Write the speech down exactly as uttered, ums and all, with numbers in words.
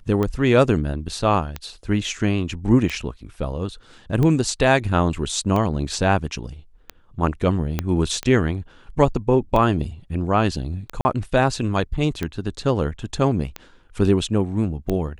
There were three other men besides, three strange, brutish-looking fellows, at whom the staghounds were snarling savagely. Montgomery, who was steering, brought the boat by me, and rising, caught and fastened my painter to the tiller to tow me, for there was no room aboard.